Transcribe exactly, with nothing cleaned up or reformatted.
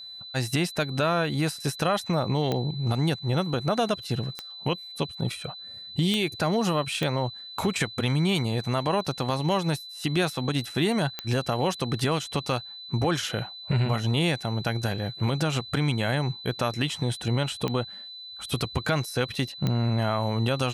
А здесь тогда, если страшно, ну, нет, не надо бояться, надо адаптироваться. Вот, собственно, и все. И к тому же вообще, ну, куча применений. Это, наоборот, это возможность себе освободить время для того, чтобы делать что-то большее, угу. важнее там и так далее. Мы даже применяем. Это отличный инструмент, чтобы что-то поконцептить. У меня даже